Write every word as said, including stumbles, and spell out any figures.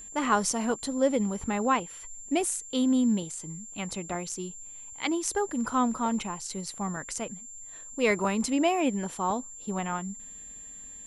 "The house I hope to live in with my wife, Miss Amy Mason," answered Darcy, and he spoke in calm contrast to his former excitement. "We are going to be married in the fall," he went on.